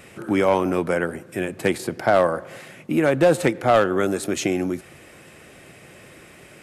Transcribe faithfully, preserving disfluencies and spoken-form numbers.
We all know better, and it takes the power. You know, it does take power to run this machine. We